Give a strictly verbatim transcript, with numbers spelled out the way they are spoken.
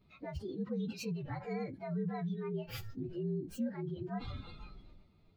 Nachdem politische Debatte darüber, wie man jetzt mit den Syrern gehen soll.